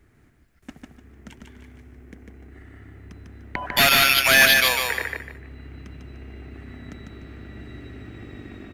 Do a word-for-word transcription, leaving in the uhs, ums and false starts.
Hold on, my escort.